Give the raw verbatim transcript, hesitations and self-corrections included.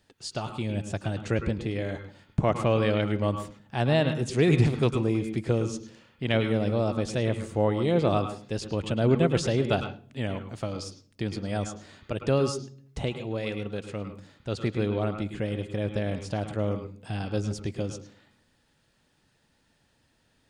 stock units that kind of drip into your portfolio every month. And then it's really difficult to leave because, you know, you're like, well, if I stay here for four years, I'll have this much. And I would never save that, you know, if I was doing something else. But it does take away a little bit from those people who want to be creative, get out there and start their own uh, business, because